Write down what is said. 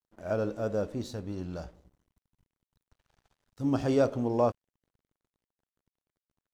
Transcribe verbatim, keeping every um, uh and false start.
على الأذى في سبيل الله. ثم حياكم الله